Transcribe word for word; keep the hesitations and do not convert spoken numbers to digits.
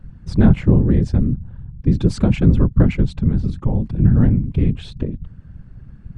this natural reason, these discussions were precious to Missus Gold in her engaged state.